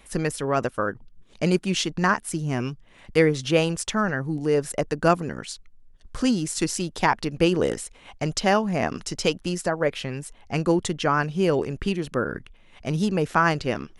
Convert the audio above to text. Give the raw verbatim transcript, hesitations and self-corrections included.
to Mister Rutherford. And if you should not see him, there is James Turner, who lives at the governor's. Please to see Captain Bayliss and tell him to take these directions and go to John Hill in Petersburg, and he may find him.